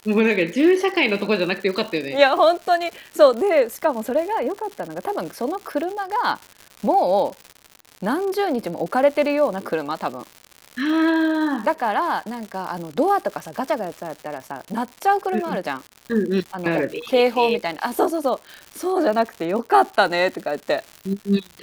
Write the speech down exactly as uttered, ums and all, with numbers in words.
もうなんか銃社会のとこじゃなくてよかったよね。いや本当にそうで、しかもそれが良かったのが、多分その車がもう何十日も置かれてるような車、多分あだからなんかあのドアとかさガチャガチャやったらさ鳴っちゃう車あるじゃん、うんうん、あの警報みたいな、あそうそうそうそうじゃなくてよかったねとか言って、うん、